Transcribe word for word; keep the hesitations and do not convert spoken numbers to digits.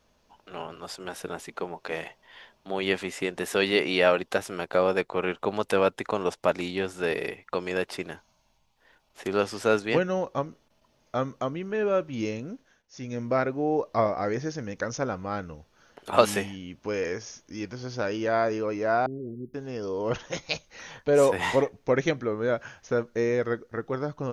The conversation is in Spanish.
No, no se me hacen así como que muy eficientes. Oye, y ahorita se me acaba de ocurrir, ¿cómo te va a ti con los palillos de comida china? ¿Sí los usas bien? Bueno, a, a- a mí me va bien, sin embargo, a, a veces se me cansa la mano. Oh, sí, Y pues, y entonces ahí ya digo, ya, un tenedor. sí. Pero, por, por ejemplo, mira, o sea, eh, re- ¿recuerdas cuando